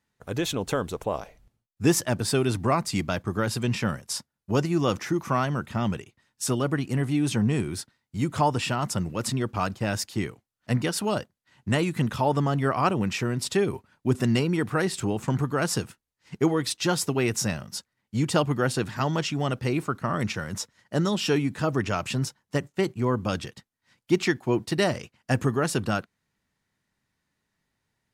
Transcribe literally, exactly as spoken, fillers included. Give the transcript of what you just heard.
Additional terms apply. This episode is brought to you by Progressive Insurance. Whether you love true crime or comedy, celebrity interviews or news, you call the shots on what's in your podcast queue. And guess what? Now you can call them on your auto insurance too with the Name Your Price tool from Progressive. It works just the way it sounds. You tell Progressive how much you want to pay for car insurance, and they'll show you coverage options that fit your budget. Get your quote today at progressive dot com.